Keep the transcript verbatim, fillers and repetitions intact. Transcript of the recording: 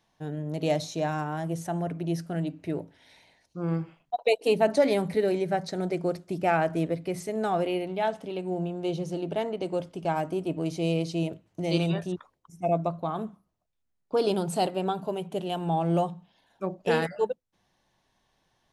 mhmm, riesci a che s'ammorbidiscono di più. Mh. Perché i fagioli non credo che li facciano decorticati, perché se no per gli altri legumi invece se li prendi decorticati, tipo i ceci, le Sì, lenticchie, questa roba qua, quelli non serve manco metterli a mollo. E okay.